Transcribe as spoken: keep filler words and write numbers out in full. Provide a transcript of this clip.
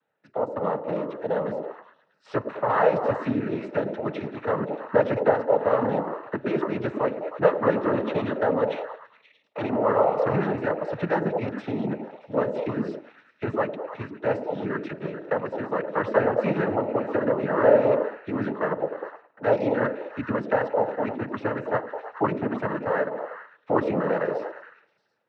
Basketball games, and I was surprised to see the extent to which he's become not just basketball dominant, but basically just like not really doing the change up that much anymore at all. So here's an example. So twenty eighteen was his his like his best year to date. That was his like first seven season, one point seven W R A. He was incredible. That year he threw his fastball forty-three percent of the time, forty-three percent of the time, forcing that is.